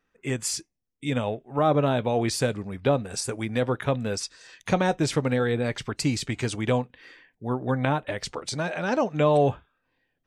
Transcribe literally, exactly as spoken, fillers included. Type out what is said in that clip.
it's, you know, Rob and I have always said when we've done this that we never come this come at this from an area of expertise because we don't we're we're not experts. And I and I don't know